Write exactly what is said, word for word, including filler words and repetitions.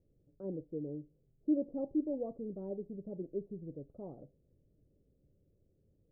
I'm assuming, he would tell people walking by that he was having issues with his car.